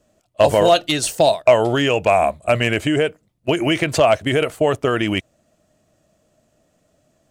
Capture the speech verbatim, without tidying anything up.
of, of a, what is far. A real bomb. I mean, if you hit, we, we can talk. If you hit at four thirty, we